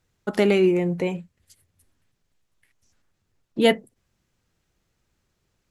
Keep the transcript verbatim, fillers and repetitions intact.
o televidente. Y a-